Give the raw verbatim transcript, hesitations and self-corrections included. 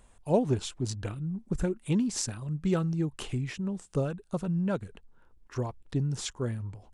All this was done without any sound beyond the occasional thud of a nugget dropped in the scramble.